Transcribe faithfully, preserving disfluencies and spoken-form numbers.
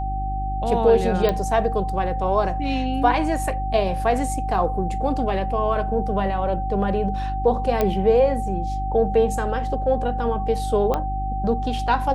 Tipo, hoje em dia, Olha, tu sabe quanto vale a tua hora? sim. Faz essa, é, faz esse cálculo de quanto vale a tua hora, quanto vale a hora do teu marido, porque às vezes compensa mais tu contratar uma pessoa do que estar